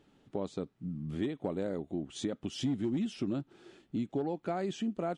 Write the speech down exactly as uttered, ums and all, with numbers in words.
possa ver qual é, se é possível isso, né? E colocar isso em prática.